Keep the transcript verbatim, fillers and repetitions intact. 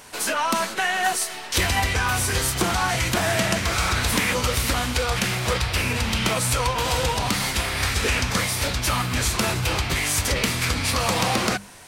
Darkness, chaos is thriving. Feel the thunder breaking in your soul. Embrace the darkness, let the beast take control.